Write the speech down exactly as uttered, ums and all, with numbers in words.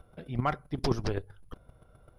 i marc tipus B.